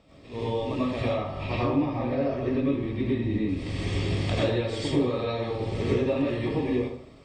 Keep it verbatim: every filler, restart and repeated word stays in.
oo marka xarumaha ciidamadu ay degan yihiin ayaa isku wadaayo ciidamo iyo hub iyo